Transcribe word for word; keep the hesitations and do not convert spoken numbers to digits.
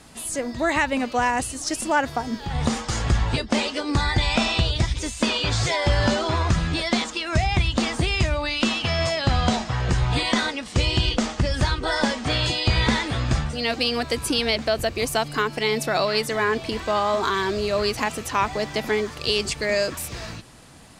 So we're having a blast. It's just a lot of fun. You pay good money to see a show. You best get ready, cause here we go. Get on your feet, cause I'm plugged in. You know, being with the team, it builds up your self-confidence. We're always around people. Um, you always have to talk with different age groups.